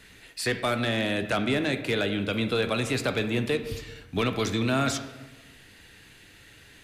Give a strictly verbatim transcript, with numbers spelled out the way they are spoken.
Sepan eh, también eh, que el Ayuntamiento de Palencia está pendiente, bueno, pues de unas